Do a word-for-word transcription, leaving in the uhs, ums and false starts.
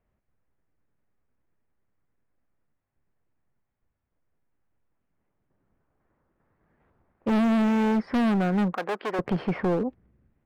えー、そうな、なんかドキドキしそう。